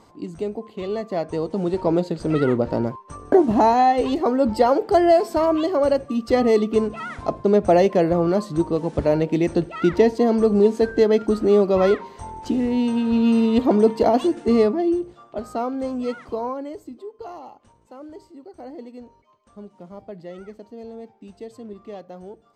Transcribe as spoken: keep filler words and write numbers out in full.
इस गेम को खेलना चाहते हो तो मुझे कमेंट सेक्शन में ज़रूर बताना। अरे भाई हम लोग जंप कर रहे हैं, सामने हमारा टीचर है, लेकिन अब तो मैं पढ़ाई कर रहा हूँ ना शिजुका को पढ़ाने के लिए, तो टीचर से हम लोग मिल सकते हैं भाई, कुछ नहीं होगा भाई। ची हम लोग जा सकते हैं भाई। और सामने ये कौन है? शिजुका। सामने शिजुका खड़ा है, लेकिन हम कहाँ पर जाएंगे? सबसे पहले मैं टीचर से मिल के आता हूँ।